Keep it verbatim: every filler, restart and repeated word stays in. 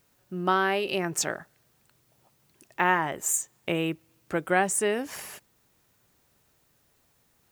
My answer, as a progressive